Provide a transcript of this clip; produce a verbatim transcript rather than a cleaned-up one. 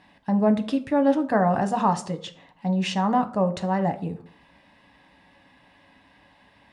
I'm going to keep your little girl as a hostage, and you shall not go till I let you."